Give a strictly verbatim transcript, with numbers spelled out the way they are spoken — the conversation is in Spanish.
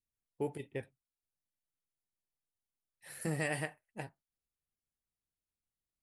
Júpiter.